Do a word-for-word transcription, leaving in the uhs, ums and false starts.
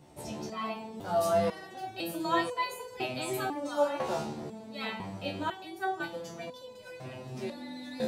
Today. It's like basically it's like yeah, it might end up like drinking your drink.